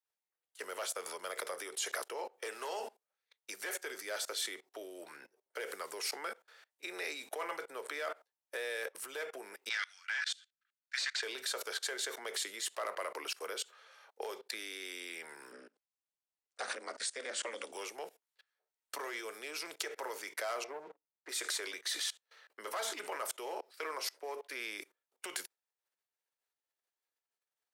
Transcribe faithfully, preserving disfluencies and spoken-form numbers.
και με βάση τα δεδομένα κατά δύο τοις εκατό, ενώ η δεύτερη διάσταση που πρέπει να δώσουμε είναι η εικόνα με την οποία ε, βλέπουν οι αγορές τις εξελίξεις αυτές. Ξέρεις, έχουμε εξηγήσει πάρα πάρα πολλές φορές ότι τα χρηματιστήρια σε όλο τον κόσμο προϊονίζουν και προδικάζουν τις εξελίξεις. Με βάση λοιπόν αυτό θέλω να σου πω ότι τούτη